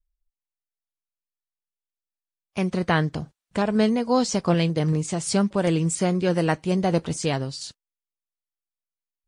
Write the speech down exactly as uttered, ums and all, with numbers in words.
Entretanto, Carmel negocia con la indemnización por el incendio de la tienda de Preciados.